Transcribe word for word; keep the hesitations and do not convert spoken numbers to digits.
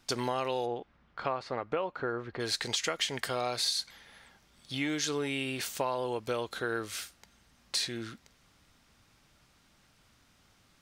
to model costs on a bell curve because construction costs usually follow a bell curve to